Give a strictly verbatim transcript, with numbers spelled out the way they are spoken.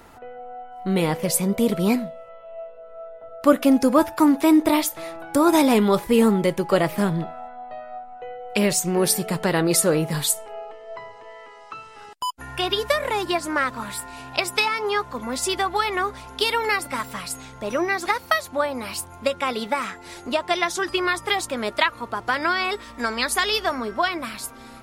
Me hace sentir bien, porque en tu voz concentras toda la emoción de tu corazón. Es música para mis oídos. Queridos Reyes Magos, este año, como he sido bueno, quiero unas gafas, pero unas gafas buenas, de calidad, ya que las últimas tres que me trajo Papá Noel no me han salido muy buenas.